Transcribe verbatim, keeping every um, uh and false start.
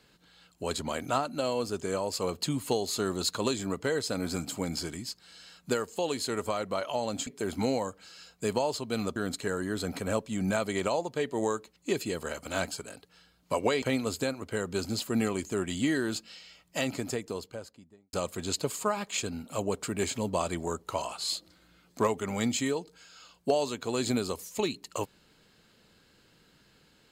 What you might not know is that they also have two full-service collision repair centers in the Twin Cities. They're fully certified by all insurance. There's more. They've also been in the insurance carriers and can help you navigate all the paperwork if you ever have an accident. But wait, paintless dent repair business for nearly thirty years and can take those pesky dings out for just a fraction of what traditional bodywork costs. Broken windshield? Walser Collision is a fleet of